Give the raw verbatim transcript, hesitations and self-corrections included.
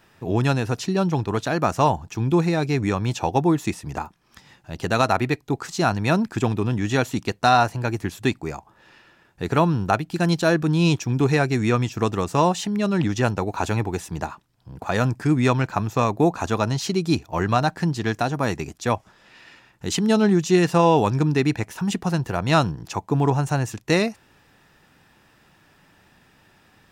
오 년에서 칠 년 정도로 짧아서 중도 해약의 위험이 적어 보일 수 있습니다. 게다가 납입액도 크지 않으면 그 정도는 유지할 수 있겠다 생각이 들 수도 있고요. 그럼 납입기간이 짧으니 중도 해약의 위험이 줄어들어서 십 년을 유지한다고 가정해 보겠습니다. 과연 그 위험을 감수하고 가져가는 실익이 얼마나 큰지를 따져봐야 되겠죠. 십 년을 유지해서 원금 대비 백삼십 퍼센트라면 적금으로 환산했을 때